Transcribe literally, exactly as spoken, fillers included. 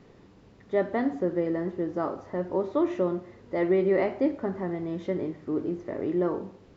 Japan's surveillance results have also shown that radioactive contamination in food is very low